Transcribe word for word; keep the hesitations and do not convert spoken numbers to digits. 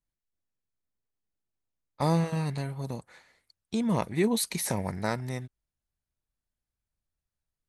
ああ、なるほど。今、りょうすけさんは何年？